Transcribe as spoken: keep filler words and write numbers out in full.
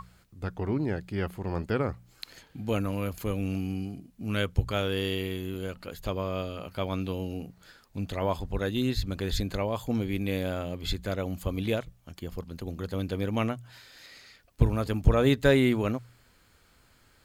da Coruña, aquí a Formentera. Bueno, fue un, una época de... Estaba acabando un, un trabajo por allí, me quedé sin trabajo, me vine a visitar a un familiar, aquí a Formentera, concretamente a mi hermana, por una temporadita y bueno,